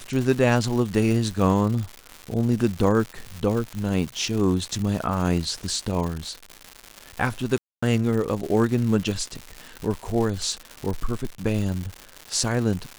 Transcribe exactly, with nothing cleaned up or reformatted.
After the dazzle of day is gone, only the dark, dark night shows to my eyes the stars. After the clangor of organ majestic, or chorus, or perfect band, silent